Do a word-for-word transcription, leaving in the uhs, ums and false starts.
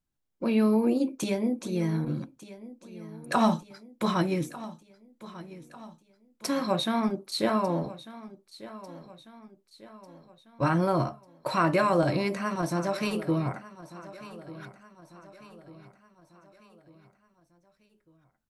我有一点点，哦，不好意思，这好像叫完了，垮掉了，因为它好像叫黑格尔。